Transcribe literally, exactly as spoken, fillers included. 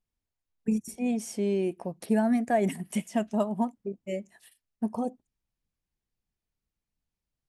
美味しいし、こう極めたいなってちょっと思っていて、こ